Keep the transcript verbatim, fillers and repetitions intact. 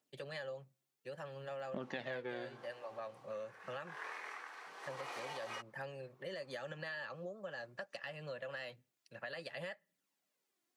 đi chung với nhau luôn, kiểu thân lâu lâu ok ok chạy vòng vòng ừ thân lắm. Xong cái kiểu giờ mình thân đấy là vợ năm na ổng muốn gọi là tất cả những người trong này là phải lấy giải hết,